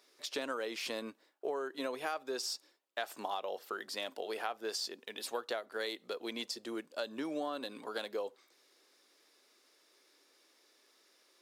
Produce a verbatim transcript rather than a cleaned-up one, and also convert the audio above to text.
next generation, or, you know, we have this F model, for example. We have this, it, it's worked out great, but we need to do a, a new one, and we're going to go